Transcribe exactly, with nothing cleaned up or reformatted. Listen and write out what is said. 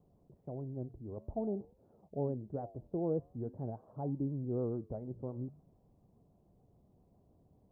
showing them to your opponents, or in Draft-osaurus, you're kind of hiding your dinosaur meat.